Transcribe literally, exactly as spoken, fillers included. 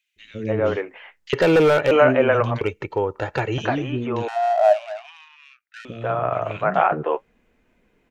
Hey, Hey, Gabriel. Gabriel, ¿qué tal el, el- el alojamiento turístico? ¿Está carillo? Carillo, está barato.